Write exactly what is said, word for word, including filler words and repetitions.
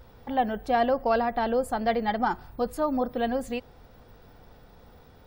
నృత్యాలు కోలాటాలు సందడి నడుమ ఉత్సవమూర్తులను శ్రీ